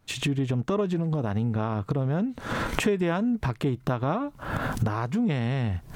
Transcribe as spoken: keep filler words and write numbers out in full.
지지율이 좀 떨어지는 것 아닌가. 그러면 최대한 밖에 있다가 나중에